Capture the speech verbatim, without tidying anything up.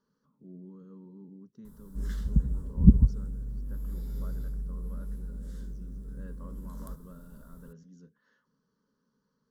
و... وتيتا وجدو تقعدوا مثلا تاكلوا بعد الاكل، تقعدوا بقى اكل لذيذ، آه، تقعدوا مع بعض بقى قعده لذيذه.